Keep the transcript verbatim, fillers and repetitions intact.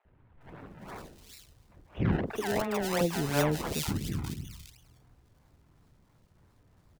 Главное, не обижайся.